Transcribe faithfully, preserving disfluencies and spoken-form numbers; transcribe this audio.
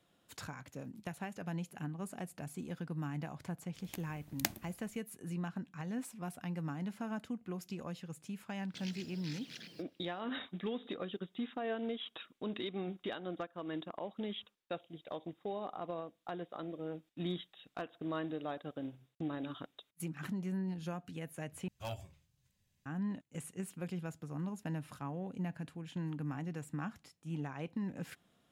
Das heißt aber nichts anderes, als dass Sie Ihre Gemeinde auch tatsächlich leiten. Heißt das jetzt, Sie machen alles, was ein Gemeindepfarrer tut, bloß die Eucharistie feiern können Sie eben nicht? Ja, bloß die Eucharistie feiern nicht und eben die anderen Sakramente auch nicht. Das liegt außen vor, aber alles andere liegt als Gemeindeleiterin in meiner Hand. Sie machen diesen Job jetzt seit zehn Jahren. Es ist wirklich was Besonderes, wenn eine Frau in der katholischen Gemeinde das macht, die leiten